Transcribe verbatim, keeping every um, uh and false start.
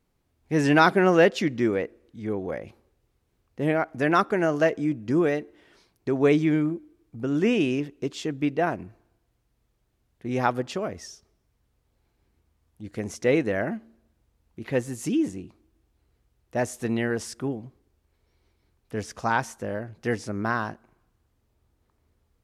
Because they're not going to let you do it your way. They're not, they're not going to let you do it the way you believe it should be done. So you have a choice. You can stay there because it's easy. That's the nearest school. There's class there. There's a mat.